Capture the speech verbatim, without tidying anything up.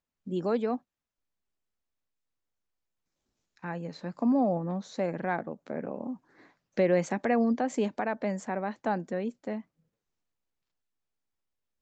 digo yo. Ay, eso es como, no sé, raro, pero, pero esa pregunta sí es para pensar bastante, ¿oíste?